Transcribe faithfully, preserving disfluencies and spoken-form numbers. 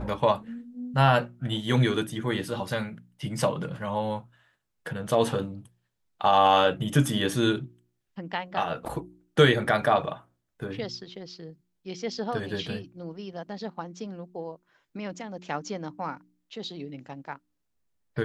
的话，那你拥有的机会也是好像挺少的，然后可能造成啊、你自己也是很尴尬。啊、会对很尴尬吧？对确实确实，有些时候你对对对。去努力了，但是环境如果没有这样的条件的话，确实有点尴尬。